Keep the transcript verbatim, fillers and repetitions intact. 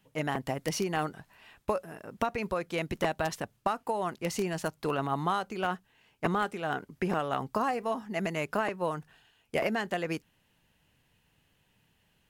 emäntä, että siinä on, papinpoikien pitää päästä pakoon ja siinä sattuu olemaan maatila ja maatilan pihalla on kaivo, ne menee kaivoon ja emäntä levittää